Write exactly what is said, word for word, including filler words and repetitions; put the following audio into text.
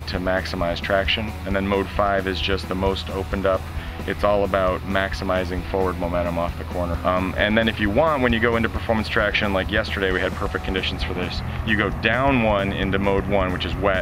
to maximize traction. And then mode five is just the most opened up. It's all about maximizing forward momentum off the corner. Um, and then if you want, when you go into performance traction, like yesterday we had perfect conditions for this, you go down one into mode one, which is wet,